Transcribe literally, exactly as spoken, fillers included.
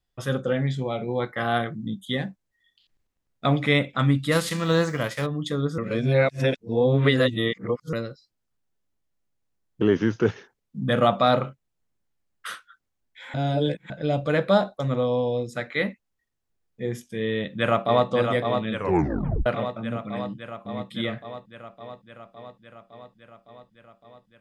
hacer traer mi Subaru acá, mi Kia. Aunque a mi Kia sí me lo he desgraciado muchas veces. Pero es de hacer oh, vida de ruedas. ¿Qué le hiciste? Derrapar. A la, la prepa, cuando lo saqué, este, derrapaba eh, todo derrapaba, el día con el derrapaba, derrapaba, derrapaba, derrapaba, derrapaba, derrapaba, derrapaba, derrapaba, derrapaba, derrapaba, derrapaba,